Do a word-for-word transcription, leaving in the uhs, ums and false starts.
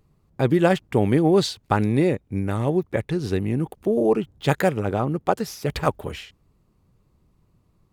Abhilash to me اوس پننہ ناوِ پیٹھٕ زمینُک پوٗرٕ چکر لگاونہٕ پتہٕ سیٹھاہ خوش۔